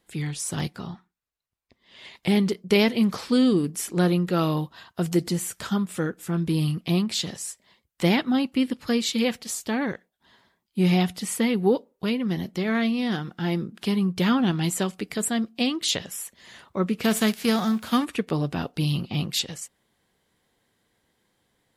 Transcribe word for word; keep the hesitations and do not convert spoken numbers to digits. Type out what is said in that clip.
fierce cycle. And that includes letting go of the discomfort from being anxious. That might be the place you have to start. You have to say, whoa, wait a minute, there I am. I'm getting down on myself because I'm anxious or because I feel uncomfortable about being anxious.